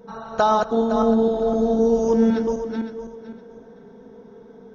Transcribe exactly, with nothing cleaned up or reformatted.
تتقون